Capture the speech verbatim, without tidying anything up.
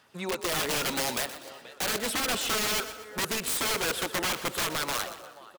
you what they are here in a moment. And I just want to share with each service what the Lord puts on my mind.